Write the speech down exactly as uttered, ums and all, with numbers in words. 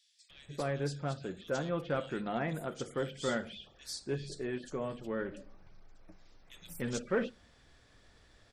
by this passage. Daniel chapter nine at the first verse. This is God's word. In the first